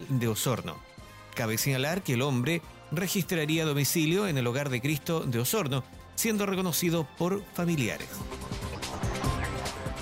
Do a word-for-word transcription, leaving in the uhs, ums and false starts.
de Osorno. Cabe señalar que el hombre registraría domicilio en el Hogar de Cristo de Osorno, siendo reconocido por familiares.